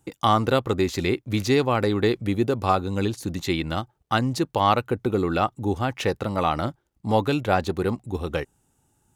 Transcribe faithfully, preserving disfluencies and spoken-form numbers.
ആന്ധ്രാപ്രദേശിലെ വിജയവാഡയുടെ വിവിധ ഭാഗങ്ങളിൽ സ്ഥിതിചെയ്യുന്ന അഞ്ച് പാറക്കെട്ടുകളുള്ള ഗുഹാക്ഷേത്രങ്ങളാണ് മൊഗൽരാജപുരം ഗുഹകൾ.